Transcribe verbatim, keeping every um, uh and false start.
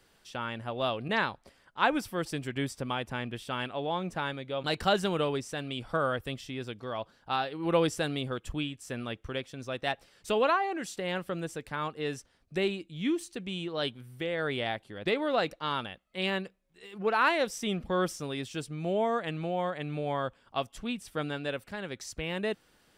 Shine, hello. Now, I was first introduced to My Time to Shine a long time ago. My cousin would always send me her, I think she is a girl, uh, would always send me her tweets and like predictions like that. So what I understand from this account is they used to be like very accurate. They were like on it. And what I have seen personally is just more and more and more of tweets from them that have kind of expanded.